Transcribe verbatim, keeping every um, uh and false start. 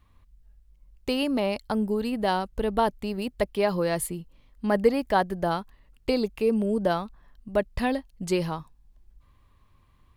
ਤੇ ਮੈਂ ਅੰਗੂਰੀ ਦਾ ਪ੍ਰਭਾਤੀ ਵੀ ਤੱਕਿਆ ਹੋਇਆ ਸੀ, ਮਧਰੇ ਕੱਦ ਦਾ, ਢਿਲਕੇ ਮੂੰਹ ਦਾ, ਬੱਠਲ ਜਿਹਾ.